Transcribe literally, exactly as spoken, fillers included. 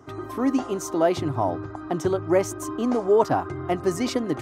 through the installation hole until it rests in the water and position the